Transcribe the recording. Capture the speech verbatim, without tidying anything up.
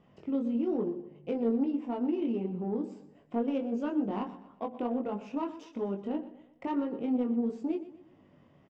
Explosion in einem Miefamilienhaus verleden Sonntag auf der Rudolf-Schwarz-Straße kann man in dem Haus nicht